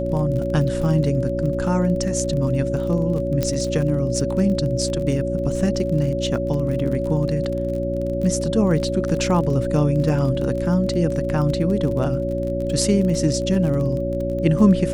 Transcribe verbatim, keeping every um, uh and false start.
Upon and finding the concurrent testimony of the whole of Missus General's acquaintance to be of the pathetic nature already recorded, Mister Dorrit took the trouble of going down to the county of the county widower to see Missus General, in whom he